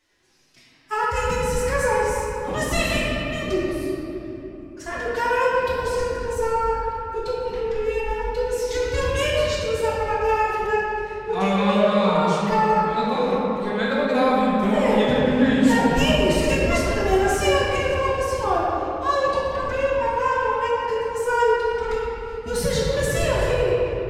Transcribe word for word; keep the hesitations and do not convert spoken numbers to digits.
Ela tem esses casais. Inclusive, meu Deus. Sabe, o cara, eu não tô conseguindo casar, eu tô com um problema, eu tô me sentindo, tenho medo de transar com ela grávida. Eu tenho medo de machucar. Ela tá, porque a mulher tava grávida, então eu ia ter isso. Sabe isso? Depois que a mulher nasceu, ele falou pra senhora, ah, eu tô com problema, não, eu não quero transar, eu tô com problema. Ou seja, eu comecei a ver